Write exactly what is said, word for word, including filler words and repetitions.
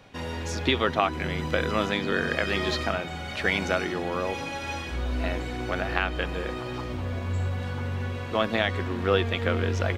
This is people are talking to me, but it's one of those things where everything just kind of drains out of your world. And when that happened, it, the only thing I could really think of is I